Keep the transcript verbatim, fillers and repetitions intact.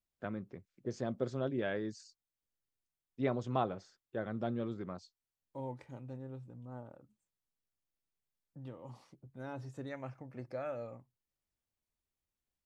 exactamente. Que sean personalidades, digamos, malas, que hagan daño a los demás. O que hagan daño a los demás. Yo, nada, sí sería más complicado.